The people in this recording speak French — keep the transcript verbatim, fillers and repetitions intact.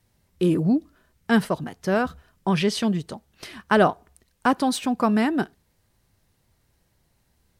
et ou un formateur en gestion du temps. Alors, attention quand même,